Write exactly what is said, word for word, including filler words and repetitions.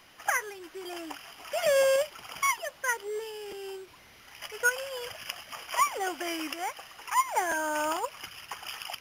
Paddling, Billy. Billy, how you paddling? You're going in. Hello, baby. Hello.